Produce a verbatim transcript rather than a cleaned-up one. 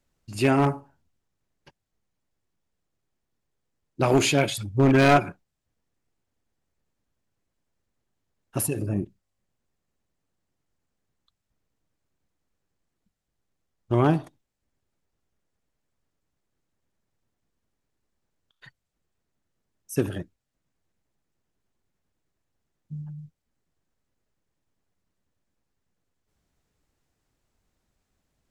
quotidien, la recherche du bonheur. Ah, c'est vrai. Ouais. C'est vrai.